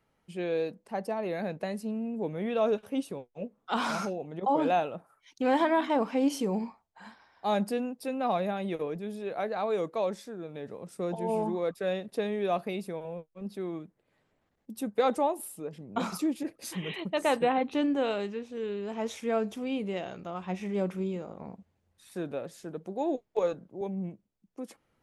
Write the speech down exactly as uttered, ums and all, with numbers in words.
就是他家里人很担心我们遇到黑熊，然后啊，我们就回哦，来了。你们他那儿还有黑熊？啊，真真的好像有，就是而且还会有告示的那种，说就是如哦，果真真遇到黑熊，就就不要装死什么的，就是什么东那感觉西。还真的就是还是要注意点的，还是要注意的。嗯，是的，是的。不过我我不